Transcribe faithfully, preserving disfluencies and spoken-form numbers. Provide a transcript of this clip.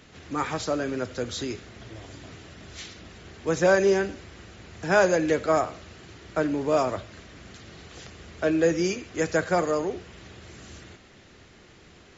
ما حصل من التقصير. وثانيا هذا اللقاء المبارك الذي يتكرر